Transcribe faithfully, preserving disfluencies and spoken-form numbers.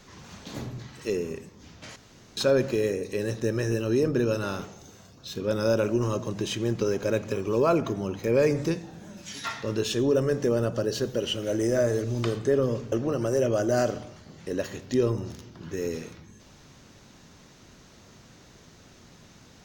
Eh, sabe que en este mes de noviembre van a, se van a dar algunos acontecimientos de carácter global, como el G veinte, donde seguramente van a aparecer personalidades del mundo entero, de alguna manera avalar en la gestión de